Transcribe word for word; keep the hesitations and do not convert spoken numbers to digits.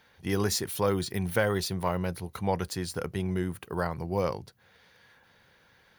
the illicit flows in various environmental commodities that are being moved around the world.